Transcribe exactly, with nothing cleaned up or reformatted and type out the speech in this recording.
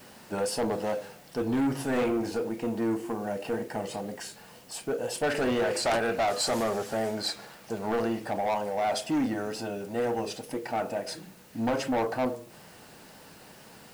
the, some of the, the new things that we can do for uh, Care to Coast. I'm ex especially excited about some of the things that have really come along in the last few years that have enabled us to fit contacts much more com